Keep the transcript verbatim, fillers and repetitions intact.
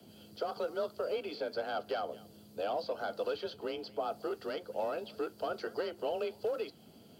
Chocolate milk for eighty cents a half gallon. They also have delicious green spot fruit drink, orange, fruit punch, or grape for only forty cents.